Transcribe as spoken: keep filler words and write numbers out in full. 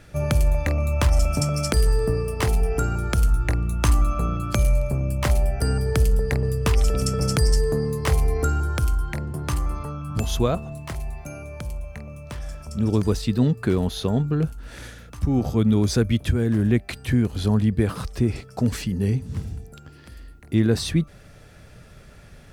Bonsoir. Nous revoici donc ensemble pour nos habituelles lectures en liberté confinée et la suite